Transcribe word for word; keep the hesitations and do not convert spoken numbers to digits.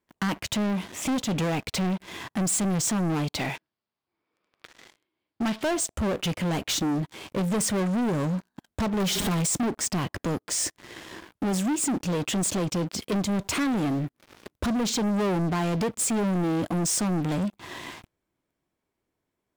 actor, theatre director and singer-songwriter. My first poetry collection, If This Were Real, published by Smokestack Books, was recently translated into Italian, published in Rome by Edizioni Ensemble,